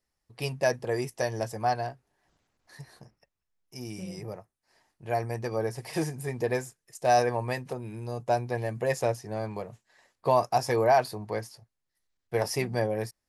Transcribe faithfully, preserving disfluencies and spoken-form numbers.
quinta entrevista en la semana y Sí. bueno, realmente parece que su su interés está de momento no tanto en la empresa, sino en, bueno, cómo asegurarse un puesto. Pero sí me parece.